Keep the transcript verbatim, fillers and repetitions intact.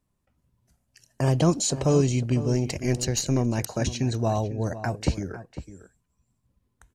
And I don't suppose you'd be willing to answer some of my questions while we're out here.